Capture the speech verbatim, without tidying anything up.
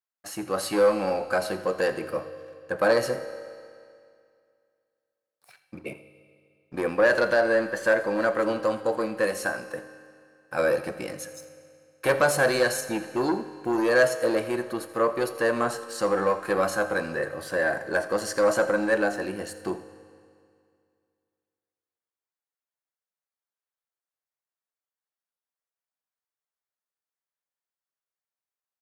situación o caso hipotético. ¿Te parece? Bien. Bien, voy a tratar de empezar con una pregunta un poco interesante. A ver, ¿qué piensas? ¿Qué pasaría si tú pudieras elegir tus propios temas sobre lo que vas a aprender? O sea, las cosas que vas a aprender las eliges tú.